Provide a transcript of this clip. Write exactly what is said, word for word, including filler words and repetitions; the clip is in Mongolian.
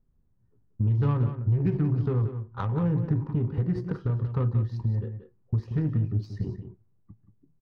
Милон нэг л өглөө агуу эрдэмтний Парис дахь лабораторид ирснээр хүслээ биелүүлсэн юм.